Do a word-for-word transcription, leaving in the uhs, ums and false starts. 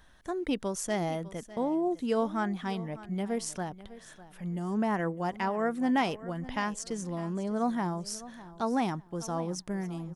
Some people said that old Johann Heinrich never slept, for no matter what hour of the night one passed his lonely little house, a lamp was always burning.